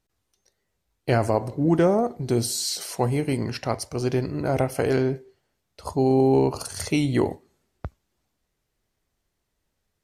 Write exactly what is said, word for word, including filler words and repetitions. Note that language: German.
Er war Bruder des vorherigen Staatspräsidenten Rafael Trujillo.